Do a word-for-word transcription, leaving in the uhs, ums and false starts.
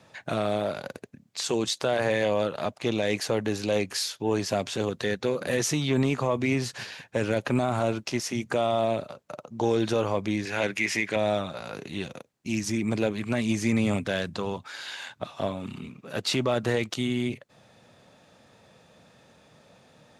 अ, सोचता है, और आपके लाइक्स और डिसलाइक्स वो हिसाब से होते हैं। तो ऐसी यूनिक हॉबीज रखना हर किसी का गोल्स और हॉबीज हर किसी का इजी, मतलब इतना इजी नहीं होता है। तो अम, अच्छी बात है कि